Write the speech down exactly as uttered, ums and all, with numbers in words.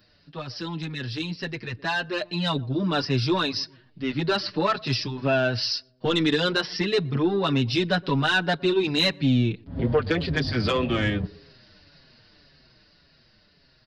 Situação de emergência decretada em algumas regiões devido às fortes chuvas. Rony Miranda celebrou a medida tomada pelo INEP. Importante decisão do